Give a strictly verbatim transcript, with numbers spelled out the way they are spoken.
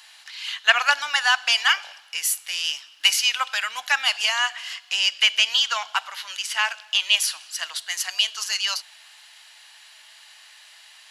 La verdad no me da pena este, decirlo, pero nunca me había eh, detenido a profundizar en eso, o sea, los pensamientos de Dios.